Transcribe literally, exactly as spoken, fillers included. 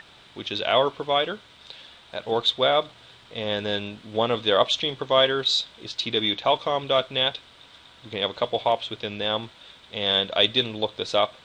which is our provider at OryxWeb, and then one of their upstream providers is T W Telcom dot net. You can have a couple hops within them, and I didn't look this up